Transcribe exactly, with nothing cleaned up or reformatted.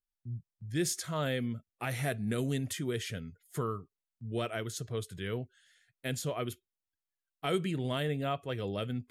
this time I had no intuition for what I was supposed to do. And so I was, I would be lining up like eleven